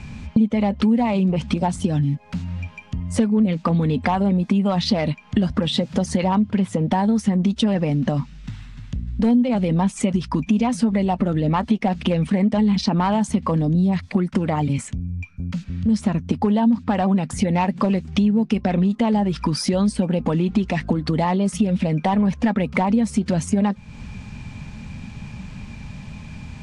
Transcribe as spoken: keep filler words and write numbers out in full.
Literatura e investigación. Según el comunicado emitido ayer, los proyectos serán presentados en dicho evento, donde además se discutirá sobre la problemática que enfrentan las llamadas economías culturales. Nos articulamos para un accionar colectivo que permita la discusión sobre políticas culturales y enfrentar nuestra precaria situación actual.